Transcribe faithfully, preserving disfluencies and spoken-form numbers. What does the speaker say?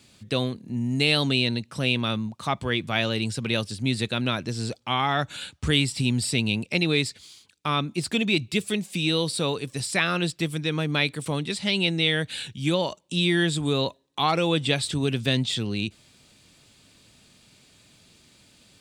Don't nail me and claim I'm copyright violating somebody else's music. I'm not. This is our praise team singing. Anyways, um, it's going to be a different feel. So if the sound is different than my microphone, just hang in there. Your ears will auto adjust to it eventually.